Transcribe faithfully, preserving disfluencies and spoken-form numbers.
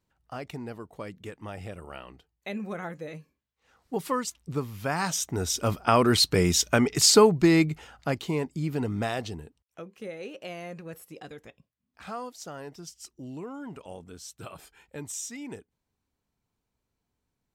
I can never quite get my head around. And what are they? Well, first, the vastness of outer space. I mean, it's so big, I can't even imagine it. Okay, and what's the other thing? How have scientists learned all this stuff and seen it?